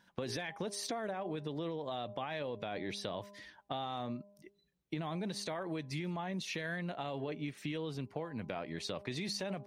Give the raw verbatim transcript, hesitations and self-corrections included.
But Zach, let's start out with a little uh, bio about yourself. Um, you know, I'm going to start with, do you mind sharing uh, what you feel is important about yourself? Because you sent a